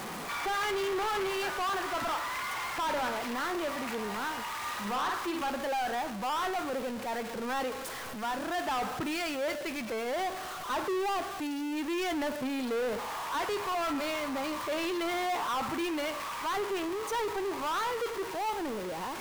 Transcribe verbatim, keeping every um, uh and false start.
காணி மொழி போனதுக்கு அப்புறம் பாடுவாங்க. நாங்க எப்படி தெரியுமா, வாத்தி படத்துல வர பாலமுருகன் கேரக்டர் மாதிரி வர்றத அப்படியே ஏத்துக்கிட்டு அடியா தீவி என்ன ஃபீலு அடிப்போமே ஃபெயிலு அப்படின்னு வாழ்க்கை என்ஜாய் பண்ணி வாழ்ந்துட்டு போகணும் இல்லையா.